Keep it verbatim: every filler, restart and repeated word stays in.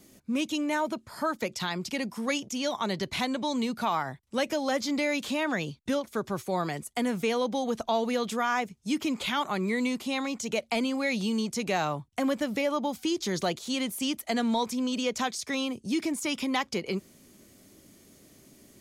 making now the perfect time to get a great deal on a dependable new car. Like a legendary Camry, built for performance and available with all-wheel drive, you can count on your new Camry to get anywhere you need to go. And with available features like heated seats and a multimedia touchscreen, you can stay connected in